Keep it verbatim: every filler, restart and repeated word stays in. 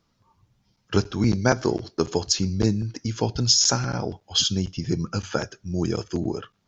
Rydw i'n meddwl dy fod ti'n mynd i fod yn sâl os wnei di ddim yfed mwy o ddŵr.